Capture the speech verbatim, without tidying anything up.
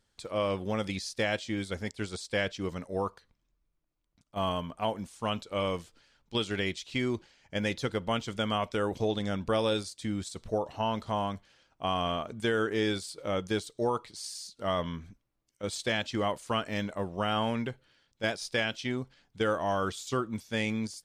of one of these statues. I think there's a statue of an orc um, out in front of Blizzard H Q, and they took a bunch of them out there holding umbrellas to support Hong Kong. Uh, there is uh, this orc um, a statue out front, and around that statue, there are certain things